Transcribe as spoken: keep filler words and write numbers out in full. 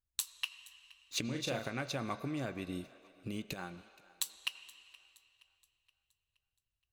kimwe kya kana kya makumi abiri n'itaano.